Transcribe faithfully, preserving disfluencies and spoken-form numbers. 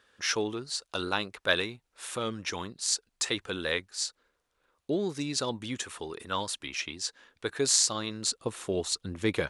shoulders, a lank belly, firm joints, taper legs. All these are beautiful in our species because signs of force and vigor.